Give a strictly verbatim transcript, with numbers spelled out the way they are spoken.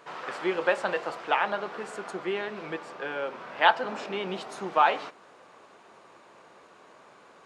Es wäre besser, eine etwas planere Piste zu wählen, mit äh, härterem Schnee, nicht zu weich.